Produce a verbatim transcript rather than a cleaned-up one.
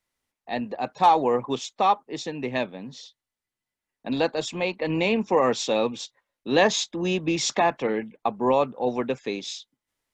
and a tower whose top is in the heavens. And let us make a name for ourselves, lest we be scattered abroad over the face